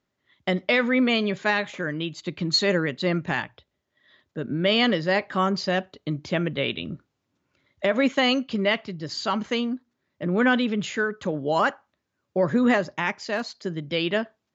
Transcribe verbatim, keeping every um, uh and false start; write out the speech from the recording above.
and every manufacturer needs to consider its impact. But man, is that concept intimidating. Everything connected to something, and we're not even sure to what or who has access to the data.